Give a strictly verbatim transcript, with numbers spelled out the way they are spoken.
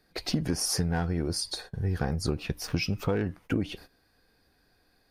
Ein fiktives Szenario ist, wäre ein solcher Zwischenfall durch